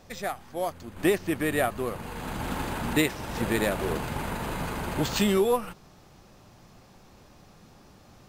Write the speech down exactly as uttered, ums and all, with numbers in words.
Veja a foto desse vereador, desse vereador. O senhor